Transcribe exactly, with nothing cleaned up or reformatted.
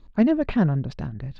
I never can understand it.